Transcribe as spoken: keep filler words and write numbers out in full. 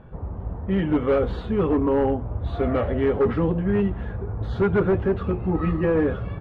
Il va sûrement se marier aujourd'hui. Ce devait être pour hier.